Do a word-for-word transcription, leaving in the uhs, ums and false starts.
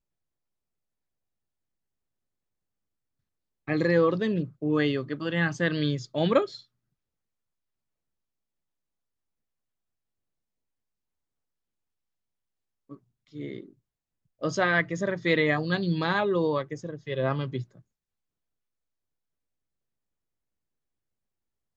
Alrededor de mi cuello, ¿qué podrían hacer mis hombros? Ok. O sea, ¿a qué se refiere? ¿A un animal o a qué se refiere? Dame pista.